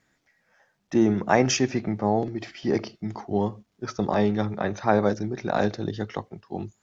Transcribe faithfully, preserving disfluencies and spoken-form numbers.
Dem einschiffigen Bau mit viereckigem Chor ist am Eingang ein teilweise mittelalterlicher Glockenturm.